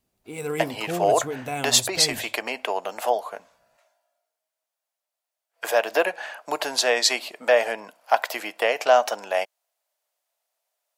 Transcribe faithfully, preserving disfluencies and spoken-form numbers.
En hiervoor de specifieke methoden volgen. Verder moeten zij zich bij hun activiteit laten leiden